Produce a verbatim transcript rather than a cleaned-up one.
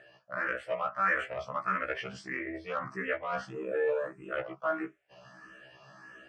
ε, σταματάει, ας πούμε, σταματάνε μεταξύ τους τη διαβάση, ε, η Apple πάλι